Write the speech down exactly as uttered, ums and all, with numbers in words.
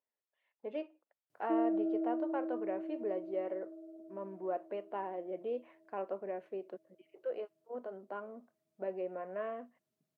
Jadi, eee, di kita tuh kartografi belajar membuat peta. Jadi kartografi itu sendiri itu ilmu tentang bagaimana